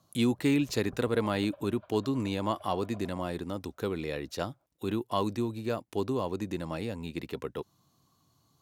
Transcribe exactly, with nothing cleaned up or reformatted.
യുകെയിൽ ചരിത്രപരമായി ഒരു പൊതുനിയമ അവധിദിനമായിരുന്ന ദുഃഖവെള്ളിയാഴ്ച ഒരു ഔദ്യോഗിക പൊതു അവധിദിനമായി അംഗീകരിക്കപ്പെട്ടു.